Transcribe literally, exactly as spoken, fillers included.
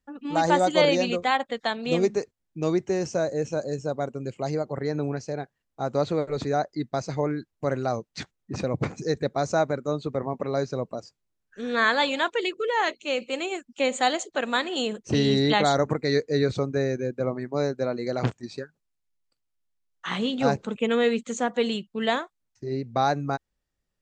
Muy Flash iba fácil de corriendo. debilitarte ¿No también. viste, no viste esa, esa, esa parte donde Flash iba corriendo en una escena a toda su velocidad y pasa Hulk por el lado? Y se lo pasa, este pasa, perdón, Superman por el lado y se lo pasa. Nada, hay una película que tiene, que sale Superman y, y Sí, Flash. claro, porque ellos, ellos son de, de, de lo mismo de, de la Liga de la Justicia. Ay, yo, Ah, ¿por qué no me viste esa película? sí, Batman.